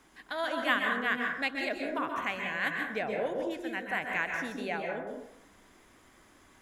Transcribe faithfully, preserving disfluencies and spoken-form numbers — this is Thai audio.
เอออีกอย่างนึงอ่ะแม็กกี้อย่าเพิ่งบอกใครนะเดี๋ยวพี่จะนัดแจกการ์ดทีเดียว